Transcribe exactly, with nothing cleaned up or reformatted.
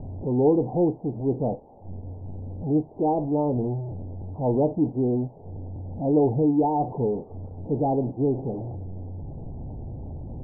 The Lord of hosts is with us. Nishgab Lanu, our refuge is Elohei Yaakov, the God of Jacob.